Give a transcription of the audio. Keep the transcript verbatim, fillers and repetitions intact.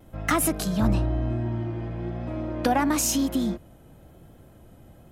和樹ヨネドラマ シーディー